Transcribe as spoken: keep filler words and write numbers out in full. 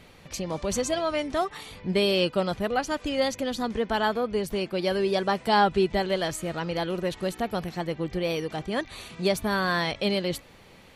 Pues es el momento de conocer las actividades que nos han preparado desde Collado Villalba, capital de la Sierra. Mira, Lourdes Cuesta, concejal de Cultura y Educación, ya está en el estudio.